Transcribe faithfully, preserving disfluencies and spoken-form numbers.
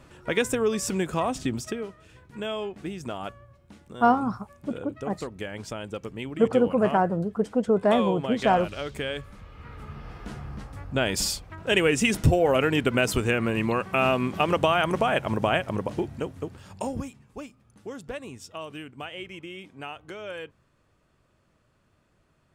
I guess they released some new costumes too. No, he's not. Um, uh, don't throw gang signs up at me. What are you doing? Huh? Oh my god. Okay. Nice. Anyways, he's poor. I don't need to mess with him anymore. Um, I'm gonna buy. I'm gonna buy it. I'm gonna buy it. I'm gonna buy. Oh no, no. Oh wait, wait. Where's Benny's? Oh dude, my A D D not good.